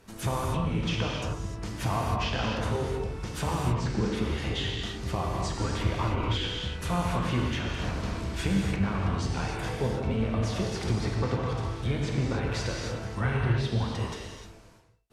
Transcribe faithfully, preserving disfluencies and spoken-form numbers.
Farbe ist Stadt. Farbe stellt vor. Farbe ist gut für die Fische. Farbe ist gut für alles. Farbe for Future. Find genau das Bike und mehr als vierzigtausend Produkte. Jetzt bei Bikester. Riders Wanted.